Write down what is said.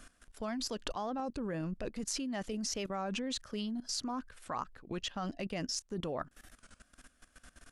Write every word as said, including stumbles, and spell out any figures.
Florence looked all about the room, but could see nothing save Roger's clean smock frock, which hung against the door.